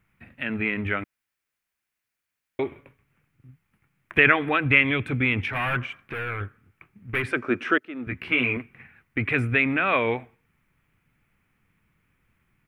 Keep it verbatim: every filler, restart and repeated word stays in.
and the injunction. They don't want Daniel to be in charge. They're basically tricking the king because they know